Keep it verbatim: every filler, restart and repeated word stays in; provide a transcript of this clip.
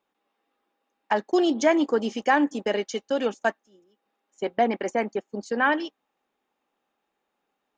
Alcuni geni codificanti per recettori olfattivi, sebbene presenti e funzionali,